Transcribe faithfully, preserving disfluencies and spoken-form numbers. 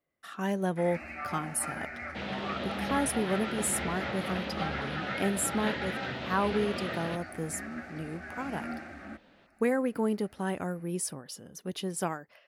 high level concept. Because we want to be smart with our time and smart with how we develop this new product. Where are we going to apply our resources, which is our